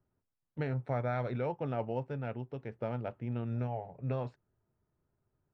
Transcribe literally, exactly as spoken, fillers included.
Me enfadaba. Y luego con la voz de Naruto que estaba en latino, no, no.